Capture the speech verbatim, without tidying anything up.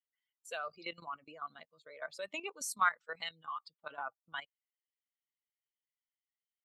So he didn't want to be on Michael's radar. So I think it was smart for him not to put up Mike.